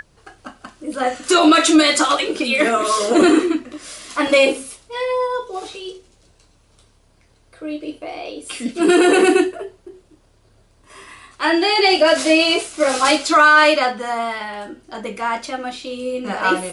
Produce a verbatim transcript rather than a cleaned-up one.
There's like so much metal in here. No. And this uh, blushy, creepy face. Creepy face. And then I got this from I tried at the at the gacha machine. The I